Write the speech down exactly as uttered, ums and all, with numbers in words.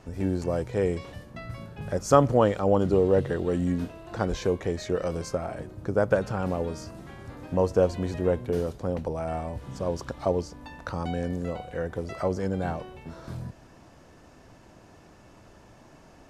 He was like, hey, at some point I want to do a record where you kind of showcase your other side. Because at that time I was Mos Def's music director, I was playing with Bilal, so I was, I was Common, you know, Erica, I was in and out.